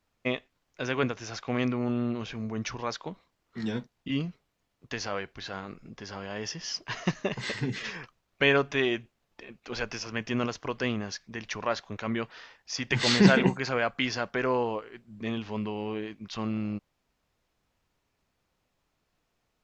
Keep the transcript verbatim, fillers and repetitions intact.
Eh, haz de cuenta, te estás comiendo un, o sea, un buen churrasco ¿Ya? y te sabe, pues a, te sabe a heces, pero te, te- o sea, te estás metiendo las proteínas del churrasco. En cambio, si te comes algo que sabe a pizza, pero en el fondo eh, son